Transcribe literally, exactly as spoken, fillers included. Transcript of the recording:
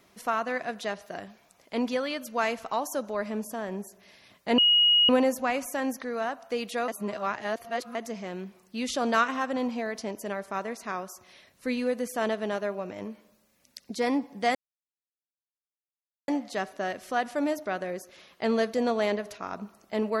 father of Jephthah. And Gilead's wife also bore him sons. And when his wife's sons grew up, they drove said to him, "You shall not have an inheritance in our father's house, for you are the son of another woman." Then Jephthah fled from his brothers and lived in the land of Tob, and worked